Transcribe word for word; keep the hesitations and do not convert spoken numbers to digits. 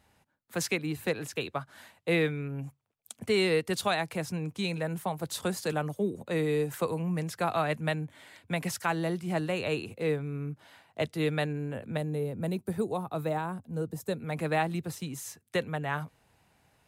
forskellige fællesskaber. Øhm, det, det tror jeg kan sådan give en eller anden form for trøst eller en ro øh, for unge mennesker, og at man, man kan skrælle alle de her lag af. Øh, at øh, man, man, øh, man ikke behøver at være noget bestemt. Man kan være lige præcis den, man er.